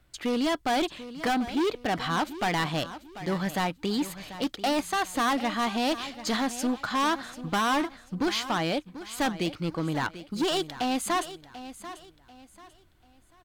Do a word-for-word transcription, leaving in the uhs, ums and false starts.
Australia पर गंभीर प्रभाव पड़ा है। दो हज़ार तेईस एक ऐसा साल रहा है जहां सूखा, बाढ़, बुशफायर सब देखने को मिला। ये एक ऐसा